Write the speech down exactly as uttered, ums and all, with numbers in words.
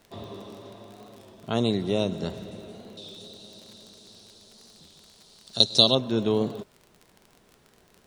عن الجادة. التردد